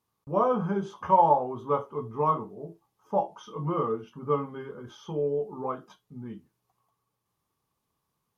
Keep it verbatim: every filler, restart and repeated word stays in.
While his car was left undrivable, Fox emerged with only a sore right knee.